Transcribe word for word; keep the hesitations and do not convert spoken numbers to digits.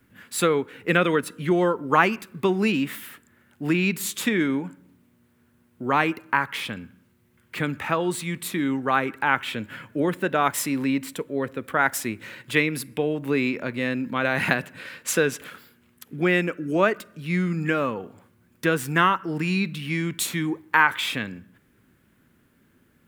So, in other words, your right belief leads to right action, compels you to right action. Orthodoxy leads to orthopraxy. James boldly, again, might I add, says, when what you know does not lead you to action,